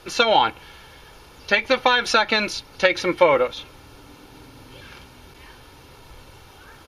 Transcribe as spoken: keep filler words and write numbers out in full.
and so on. Take the five seconds, take some photos.